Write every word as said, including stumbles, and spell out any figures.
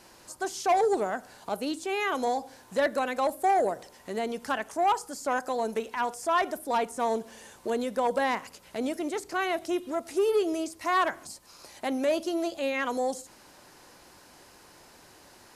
the shoulder of each animal, they're going to go forward. And then you cut across the circle and be outside the flight zone when you go back. And you can just kind of keep repeating these patterns and making the animals